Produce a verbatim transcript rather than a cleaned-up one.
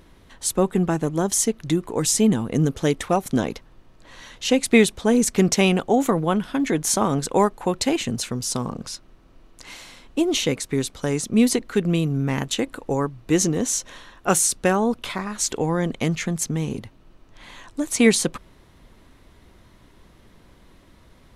spoken by the lovesick Duke Orsino in the play Twelfth Night. Shakespeare's plays contain over one hundred songs or quotations from songs. In Shakespeare's plays, music could mean magic or business, a spell cast or an entrance made. Let's hear